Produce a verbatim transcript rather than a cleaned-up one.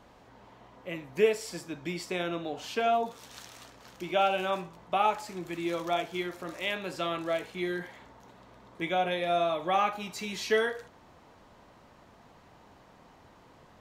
And this is the Beast Animal Show. We got an unboxing video right here from Amazon right here. We got a uh, Rocky t-shirt.